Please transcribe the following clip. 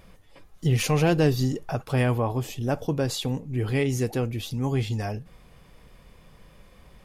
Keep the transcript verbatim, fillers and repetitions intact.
Il changea d'avis après avoir reçu l'approbation du réalisateur du film original.